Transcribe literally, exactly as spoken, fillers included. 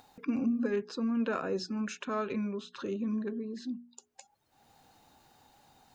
Umwälzungen der Eisen- und Stahlindustrie hingewiesen.